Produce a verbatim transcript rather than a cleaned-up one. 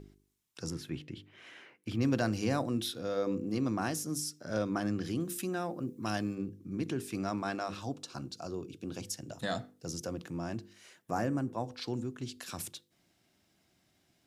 Das ist wichtig. Ich nehme dann her und äh, nehme meistens äh, meinen Ringfinger und meinen Mittelfinger meiner Haupthand. Also ich bin Rechtshänder. Ja. Das ist damit gemeint. Weil man braucht schon wirklich Kraft.